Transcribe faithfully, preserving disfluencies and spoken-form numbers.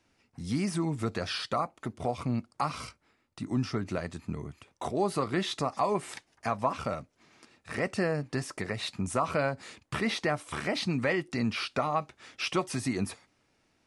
Jesu wird der Stab gebrochen, ach, die Unschuld leidet Not. Großer Richter, auf, erwache, rette des gerechten Sache, brich der frechen Welt den Stab, stürze sie ins